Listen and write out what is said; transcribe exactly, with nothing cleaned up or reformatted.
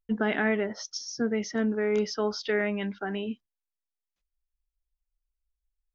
by artists, so they sound very soul-stirring and funny.